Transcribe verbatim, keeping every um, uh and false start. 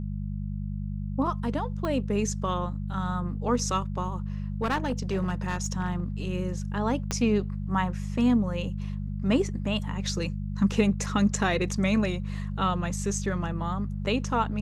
Well, I don't play baseball um, or softball. What I like to do in my pastime is I like to my family. May, may actually, I'm getting tongue tied. It's mainly uh, my sister and my mom. They taught me.